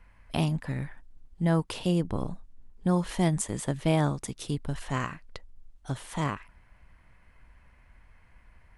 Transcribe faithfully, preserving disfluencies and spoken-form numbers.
anchor, no cable, no fences avail to keep a fact a fact.